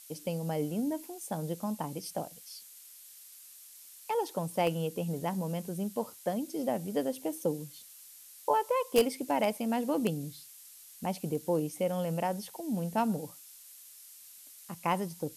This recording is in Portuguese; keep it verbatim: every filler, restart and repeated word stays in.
Eles têm uma linda função de contar histórias. Elas conseguem eternizar momentos importantes da vida das pessoas, ou até aqueles que parecem mais bobinhos, mas que depois serão lembrados com muito amor. A casa de Totó